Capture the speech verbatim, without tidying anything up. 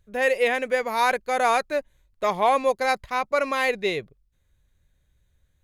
धरि एहन व्यवहार करत तऽ हम ओकरा थापर मारि देब।